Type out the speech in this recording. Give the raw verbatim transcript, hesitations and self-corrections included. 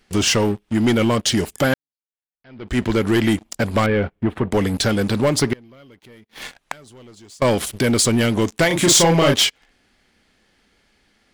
the show. You mean a lot to your fans and the people that really admire your footballing talent. And once again, Lila K, as well as yourself, Dennis Onyango, thank you so much.